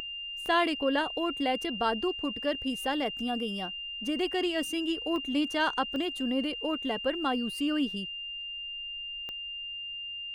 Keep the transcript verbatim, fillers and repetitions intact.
साढ़े कोला होटलै च बाद्धू फुटकर फीसां लैतियां गेइयां जेह्दे करी असें गी होटलें चा अपने चुने दे होटलै पर मायूसी होई ही।